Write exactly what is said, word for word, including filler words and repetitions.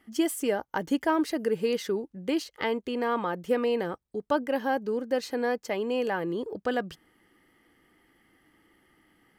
राज्यस्य अधिकांशगृहेषु dish antenna माध्यमेन उपग्रह दूरदर्शन चैनेलानि उपलभ्यन्ते।